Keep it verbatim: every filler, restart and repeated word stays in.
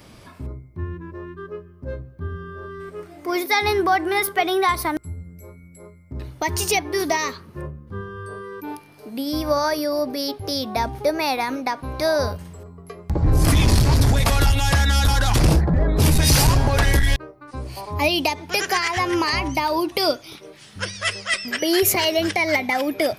పూజిత, నేను బోర్డు మీద స్పెల్లింగ్ రాశాను, వచ్చి చెప్దుదా? డిఓయుబిటి డప్టు మేడం, డప్టు. అది డప్టు కాదమ్మా, డౌట్. బి సైలెంట్ అల్ల, డౌట్.